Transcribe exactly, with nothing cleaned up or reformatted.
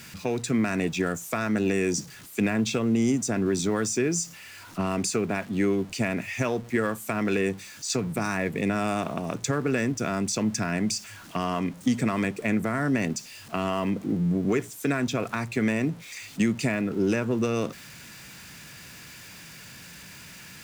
how to manage your family's financial needs and resources um, so that you can help your family survive in a, a turbulent, um, sometimes, um, economic environment. Um, with financial acumen, you can level the